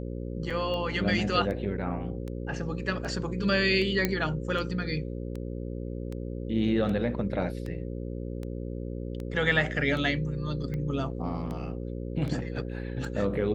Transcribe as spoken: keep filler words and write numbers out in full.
Yo, yo me vi Igualmente todas. Jackie Brown. Hace poquita, hace poquito me vi Jackie Brown, fue la última que vi. ¿Y dónde la encontraste? Creo que la descargué online porque no la encontré en ningún lado. Ah, Sí, la- tengo que